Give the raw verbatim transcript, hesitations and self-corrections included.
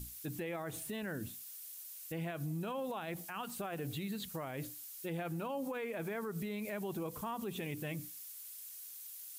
that they are sinners. They have no life outside of Jesus Christ. They have no way of ever being able to accomplish anything.